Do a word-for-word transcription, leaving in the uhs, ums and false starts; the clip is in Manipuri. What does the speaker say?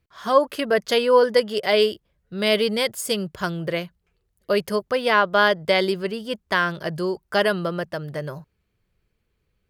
ꯍꯧꯈꯤꯕ ꯆꯌꯣꯜꯗꯒꯤ ꯑꯩ ꯃꯦꯔꯤꯅꯦꯠꯁꯤꯡ ꯐꯪꯗ꯭ꯔꯦ, ꯑꯣꯏꯊꯣꯛꯄ ꯌꯥꯕ ꯗꯦꯂꯤꯕꯔꯤꯒꯤ ꯇꯥꯡ ꯑꯗꯨ ꯀꯔꯝꯕ ꯃꯇꯝꯗꯅꯣ?